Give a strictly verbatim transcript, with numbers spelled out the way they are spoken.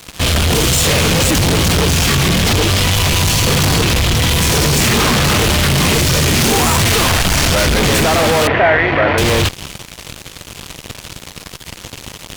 Start a war carry.